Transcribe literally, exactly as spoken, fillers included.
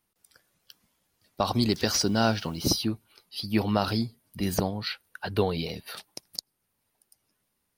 Parmi les personnages dans les cieux figurent Marie, des anges, Adam et Ève.